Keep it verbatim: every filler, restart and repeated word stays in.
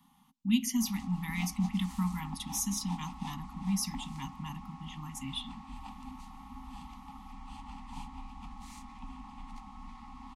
Weeks has written various computer programs to assist in mathematical research and mathematical visualization.